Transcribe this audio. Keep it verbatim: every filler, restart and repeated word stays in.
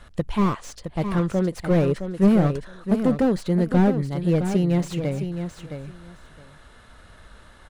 The past had come from its grave, veiled, like the ghost in the garden that he had seen yesterday.